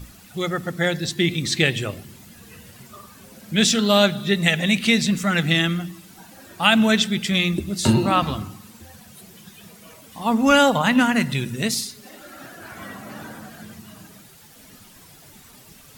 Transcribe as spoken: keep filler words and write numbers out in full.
whoever prepared the speaking schedule. Mister Love didn't have any kids in front of him. I'm wedged between, what's the problem? Oh, well, I know how to do this.